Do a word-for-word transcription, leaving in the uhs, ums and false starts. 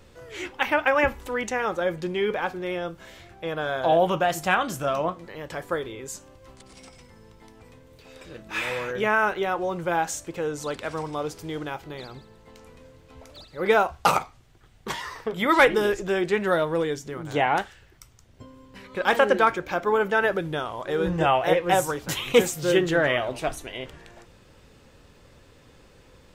I have. I only have three towns. I have Danube, Athenaeum, and uh. All the best towns, though. And Typhrates. Good lord. Yeah, yeah. We'll invest because like everyone loves Danube and Athenaeum. Here we go. You were right. The the ginger ale really is doing it. Yeah. I thought the Doctor Pepper would have done it, but no. It was no. It was everything. It's ginger ale. Trust me.